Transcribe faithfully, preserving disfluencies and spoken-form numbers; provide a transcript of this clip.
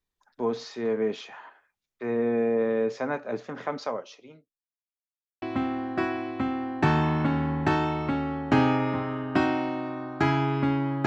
بص يا باشا، في سنة ألفين وخمسة وعشرين